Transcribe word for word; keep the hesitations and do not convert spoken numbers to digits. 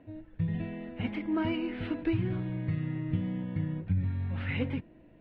Het ik mij verbeel? Of het ik